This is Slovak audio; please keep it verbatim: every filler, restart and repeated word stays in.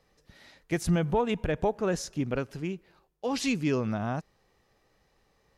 Keď sme boli pre poklesky mŕtvi, oživil nás